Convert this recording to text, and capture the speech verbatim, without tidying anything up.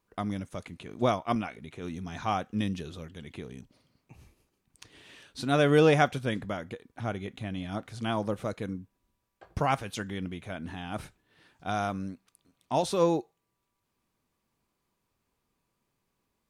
I'm going to fucking kill you. Well, I'm not going to kill you. My hot ninjas are going to kill you. So now they really have to think about get, how to get Kenny out, because now their fucking profits are going to be cut in half. Um, also,